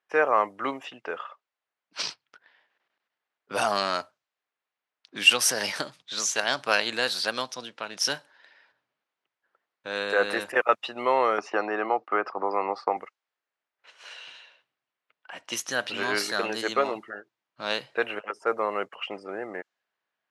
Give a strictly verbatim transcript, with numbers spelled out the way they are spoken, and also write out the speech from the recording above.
Terre a un Bloom filter? Ben, j'en sais rien, j'en sais rien. Pareil, là, j'ai jamais entendu parler de ça. C'est à Heu, tester rapidement, heu, si un élément peut être dans un ensemble. à tester rapidement, Je je c'est un connaissais pas non élément. plus. Ouais. Peut-être je verrai ça dans les prochaines années, mais